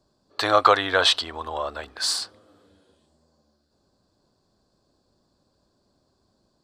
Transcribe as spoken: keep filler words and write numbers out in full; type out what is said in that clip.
手がかりらしきものはないんです。